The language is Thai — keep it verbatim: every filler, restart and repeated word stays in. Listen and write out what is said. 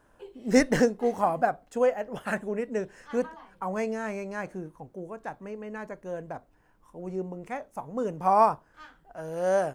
นิดนึงกูขอแบบช่วยแอดวานซ์กูนิดนึงคือเอาง่ายๆง่ายๆคือของกูก็จัดไม่ไม่น่าจะเกินแบบกูยืมมึงแค่ สองหมื่น พอเออ